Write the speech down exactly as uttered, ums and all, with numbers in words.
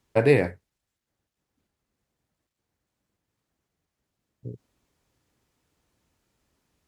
Ada ya?